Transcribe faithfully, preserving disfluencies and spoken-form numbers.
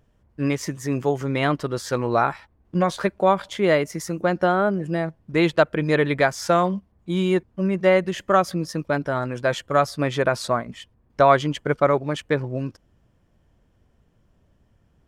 nesse desenvolvimento do celular. O nosso recorte é esses cinquenta anos, né? Desde a primeira ligação e uma ideia dos próximos cinquenta anos, das próximas gerações. Então a gente preparou algumas perguntas